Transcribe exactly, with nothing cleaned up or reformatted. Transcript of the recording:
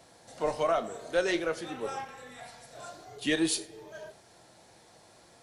Προχωράμε. Δεν έχει γραφτεί τίποτα. Κύριε...